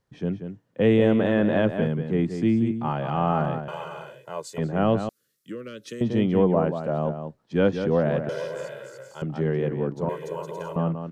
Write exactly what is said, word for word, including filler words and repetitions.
A M and F M K C I I. In-house, you're not changing your lifestyle, just your address. I'm Jerry Edwards on